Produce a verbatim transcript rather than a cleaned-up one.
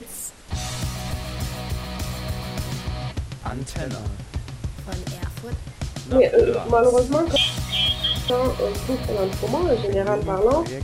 Antenne. Von Erfurt. Mais euh, malheureusement, quand on trouve un instrument, en général parlant,